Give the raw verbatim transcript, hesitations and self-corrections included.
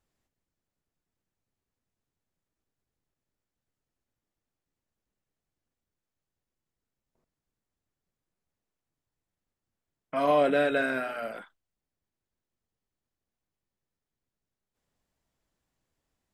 اه لا لا.